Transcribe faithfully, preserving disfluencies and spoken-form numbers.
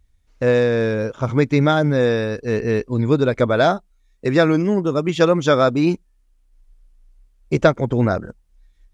euh, Chachmei Teiman euh, euh, euh, au niveau de la Kabbalah, eh bien le nom de Rabbi Shalom Sharabi est incontournable.